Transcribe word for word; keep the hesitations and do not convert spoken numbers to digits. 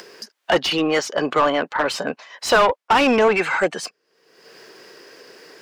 a genius and brilliant person. So I know you've heard this